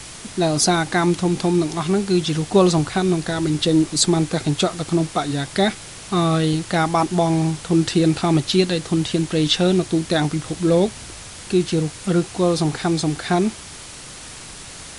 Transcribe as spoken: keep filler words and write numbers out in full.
là xa cam thông thông nặng óc nó cứ chỉ đủ cô là sòng khăn nông ca bình trình Usman ta khẩn chọn ta không bạ giá cá rồi ca bát bong thôn thiên thao mà chia đây thôn thiên pressure nó tu tàng bị phục lốp cứ chỉ đủ cô là sòng khăn sòng khăn